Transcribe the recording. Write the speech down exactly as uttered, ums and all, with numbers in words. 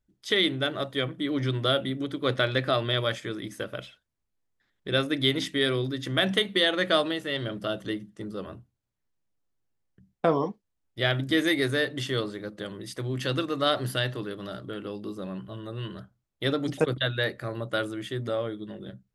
Chain'den atıyorum bir ucunda bir butik otelde kalmaya başlıyoruz ilk sefer. Biraz da geniş bir yer olduğu için ben tek bir yerde kalmayı sevmiyorum tatile gittiğim zaman. Tamam. Yani bir geze geze bir şey olacak atıyorum. İşte bu çadır da daha müsait oluyor buna böyle olduğu zaman anladın mı? Ya da butik otelde kalma tarzı bir şey daha uygun oluyor.